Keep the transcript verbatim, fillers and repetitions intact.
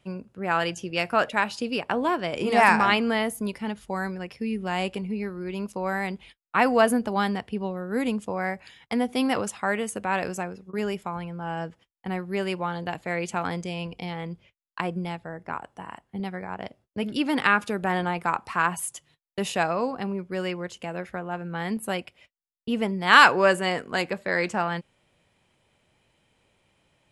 reality T V. I call it trash T V. I love it. You know, yeah. It's mindless, and you kind of form like who you like and who you're rooting for. And I wasn't the one that people were rooting for. And the thing that was hardest about it was I was really falling in love, and I really wanted that fairy tale ending, and I never got that. I never got it. Like mm-hmm. even after Ben and I got past the show and we really were together for eleven months, like even that wasn't like a fairy tale ending.